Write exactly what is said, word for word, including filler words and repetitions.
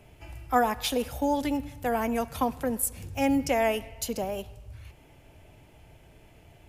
are actually holding their annual conference in Derry today.